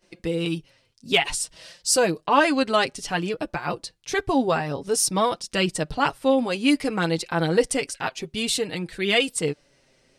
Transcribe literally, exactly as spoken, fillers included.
be yes. So I would like to tell you about Triple Whale, the smart data platform where you can manage analytics, attribution and creative.